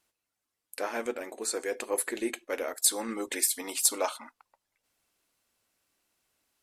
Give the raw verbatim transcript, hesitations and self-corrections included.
Daher wird ein großer Wert darauf gelegt, bei der Aktion möglichst wenig zu lachen.